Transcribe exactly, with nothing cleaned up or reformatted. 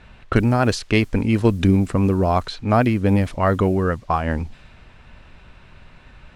could not escape an evil doom from the rocks, not even if Argo were of iron.